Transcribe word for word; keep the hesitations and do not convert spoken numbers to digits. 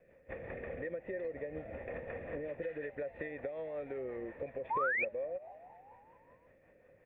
Les matières organiques, on est en train de les placer dans le composteur là-bas.